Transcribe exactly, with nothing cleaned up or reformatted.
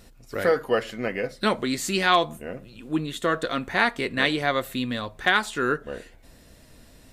That's right. a fair question, I guess. No, but you see how yeah. when you start to unpack it, now you have a female pastor. Right.